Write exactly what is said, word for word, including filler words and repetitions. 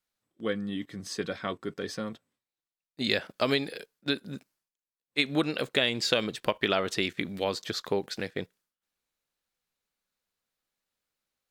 when you consider how good they sound. Yeah, I mean, the, the, it wouldn't have gained so much popularity if it was just cork sniffing.